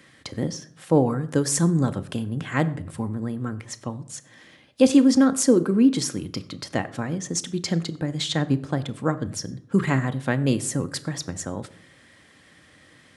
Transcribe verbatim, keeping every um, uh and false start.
to this, for, though some love of gaming had been formerly among his faults, yet he was not so egregiously addicted to that vice as to be tempted by the shabby plight of Robinson, who had, if I may so express myself,